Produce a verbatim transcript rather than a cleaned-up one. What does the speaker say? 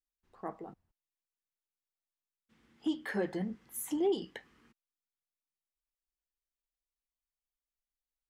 problem. He couldn't sleep.